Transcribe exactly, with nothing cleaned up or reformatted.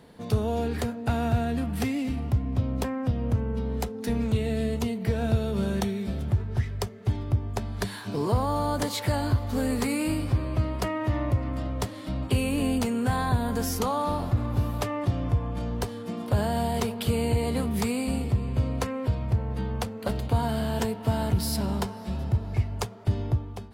Только о любви ты мне не говори. Лодочка, плыви, и не надо слов. По реке любви под парой парусов.